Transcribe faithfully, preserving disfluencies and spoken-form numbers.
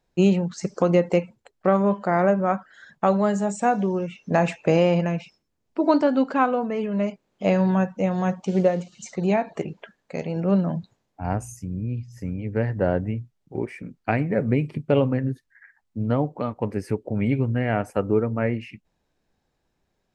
mesmo, você pode até provocar, levar algumas assaduras nas pernas, por conta do calor mesmo, né? É uma, é uma atividade física de atrito, querendo ou não. Ah, sim, sim, verdade. Poxa, ainda bem que pelo menos não aconteceu comigo, né, a assadura, mas